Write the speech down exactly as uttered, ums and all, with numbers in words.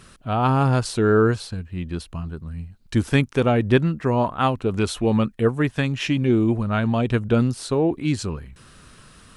"Ah, sir," said he despondently, "to think that I didn't draw out of this woman everything she knew when I might have done so easily."